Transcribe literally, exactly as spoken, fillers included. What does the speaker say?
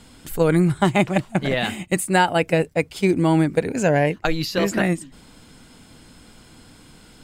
floating by. Whatever. Yeah. It's not like a, a cute moment, but it was all right. Are you self? It was nice.